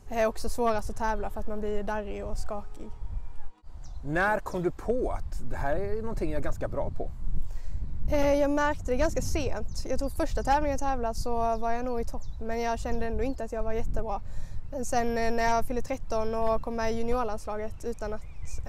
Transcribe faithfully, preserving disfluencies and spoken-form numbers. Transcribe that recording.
Det är också svårast att tävla för att man blir darrig och skakig. När kom du på att det här är någonting jag är ganska bra på? Jag märkte det ganska sent. Jag tror första tävlingen jag tävlade så var jag nog i topp, men jag kände ändå inte att jag var jättebra. Men sen när jag fyllde tretton och kom med i juniorlandslaget utan att